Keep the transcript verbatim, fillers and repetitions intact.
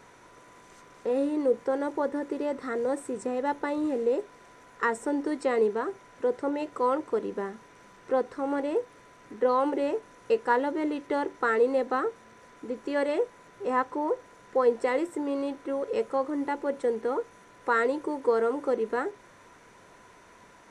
ଏହି ନୂତନ ପଦ୍ଧତିରେ ଧାନ ସିଝାଇବା ପାଇଁ ହେଲେ ଆସନ୍ତୁ ଜାଣିବା ପ୍ରଥମେ କ'ଣ କରିବା। ପ୍ରଥମରେ ଡ୍ରମରେ ଏକାନବେ ଲିଟର ପାଣି ନେବା। ଦ୍ୱିତୀୟରେ ଏହାକୁ ପଇଁଚାଳିଶ ମିନିଟରୁ ଏକ ଘଣ୍ଟା ପର୍ଯ୍ୟନ୍ତ ପାଣିକୁ ଗରମ କରିବା।